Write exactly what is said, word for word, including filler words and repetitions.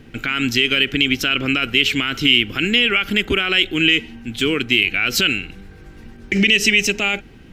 काम जे गरे पनि विचारभन्दा देशमाथि भन्ने राख्ने कुरालाई उनले जोड दिएका छन्। विदेशी विजेता